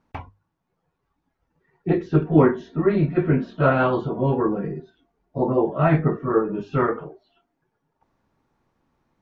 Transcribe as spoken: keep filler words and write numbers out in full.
It supports three different styles of overlays, although I prefer the circles.